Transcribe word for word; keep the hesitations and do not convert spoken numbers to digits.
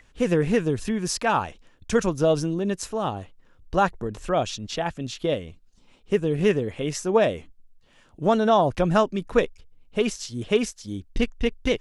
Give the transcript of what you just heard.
Hither, hither, through the sky, turtle-doves and linnets fly, blackbird, thrush, and chaffinch gay. Hither, hither, haste away. One and all, come help me quick. Haste ye, haste ye, pick, pick, pick.